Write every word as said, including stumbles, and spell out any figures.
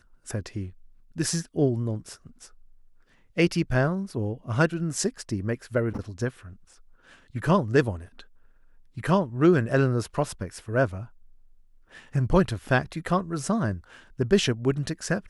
said he. "This is all nonsense. Eighty pounds or a hundred and sixty makes very little difference. You can't live on it. You can't ruin Eleanor's prospects forever. In point of fact, you can't resign. The bishop wouldn't accept